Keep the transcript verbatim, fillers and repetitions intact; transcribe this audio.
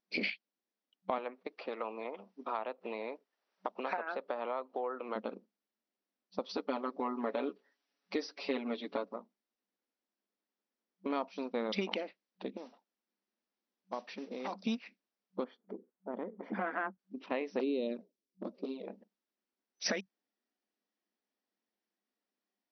Olympic खेलों में भारत ने अपना हाँ। सबसे पहला गोल्ड मेडल सबसे पहला गोल्ड मेडल किस खेल में जीता था? मैं ऑप्शन दे देता ठीक है ठीक है ऑप्शन ए हॉकी। कुश्ती। अरे हाँ हाँ भाई सही है, हॉकी है सही।